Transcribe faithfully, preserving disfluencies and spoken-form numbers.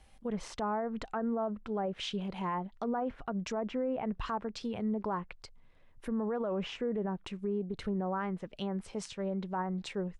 What a starved, unloved life she had had, a life of drudgery and poverty and neglect. For Marilla was shrewd enough to read between the lines of Anne's history and divine truth.